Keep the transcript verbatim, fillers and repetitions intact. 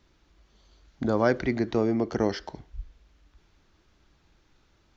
давай приготовим окрошку